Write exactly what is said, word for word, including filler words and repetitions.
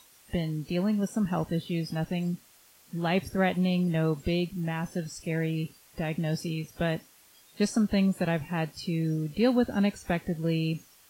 been dealing with some health issues, nothing life-threatening, no big, massive, scary diagnoses, but just some things that I've had to deal with unexpectedly